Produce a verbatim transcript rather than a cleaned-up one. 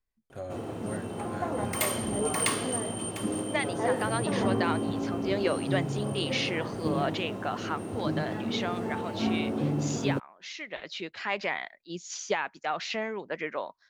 呃，不会，大呃，男孩还是现在那你像刚刚你说到，你曾经有一段经历是和这个韩国的女生，然后去想试着去开展一下比较深入的这种